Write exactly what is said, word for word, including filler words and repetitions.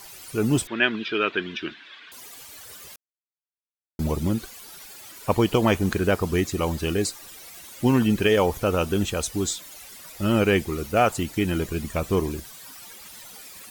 Să nu spuneam niciodată minciuni. Mormânt. Apoi, tocmai când credea că băieții l-au înțeles, unul dintre ei a oftat adânc și a spus: în regulă, dați-i câinele predicatorului.